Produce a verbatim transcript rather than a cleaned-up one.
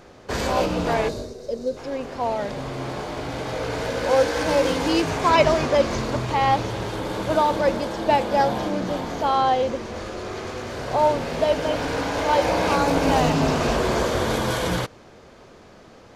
Right, in the three car. Or Cody, he finally makes the pass, but Aubrey gets back down to his inside. Oh, they make slight contact.